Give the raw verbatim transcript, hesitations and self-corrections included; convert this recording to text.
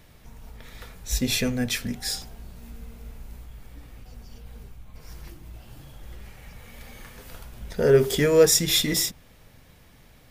Assistir no Netflix. Cara, o que eu assisti esse